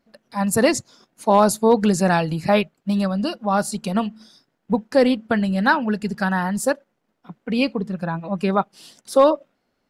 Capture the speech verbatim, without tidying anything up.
Answer is பாஸ்போகிளிசரால்டிஹைட். நீங்கள் வந்து வாசிக்கணும், புக்கை ரீட் பண்ணிங்கன்னா உங்களுக்கு இதுக்கான ஆன்சர் அப்படியே கொடுத்துருக்குறாங்க. ஓகேவா? ஸோ